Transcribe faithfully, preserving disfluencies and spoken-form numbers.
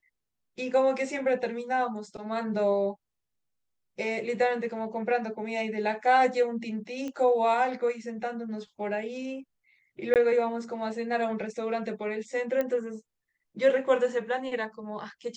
Y como que siempre terminábamos tomando, eh, literalmente como comprando comida ahí de la calle, un tintico o algo y sentándonos por ahí. Y luego íbamos como a cenar a un restaurante por el centro. Entonces yo recuerdo ese plan y era como, ah, qué